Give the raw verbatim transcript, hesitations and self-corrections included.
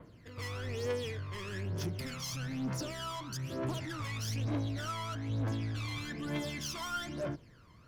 Education terms, population, non-inebriation.